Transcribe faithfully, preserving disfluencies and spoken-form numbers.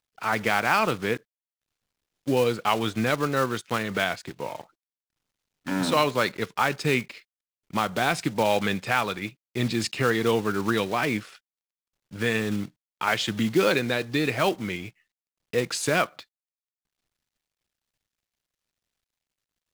I got out of it was I was never nervous playing basketball. Mm. So I was like, if I take my basketball mentality and just carry it over to real life, then I should be good. And that did help me, except